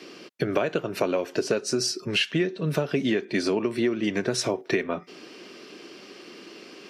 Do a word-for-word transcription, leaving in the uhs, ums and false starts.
Im weiteren Verlauf des Satzes umspielt und variiert die Solovioline das Hauptthema.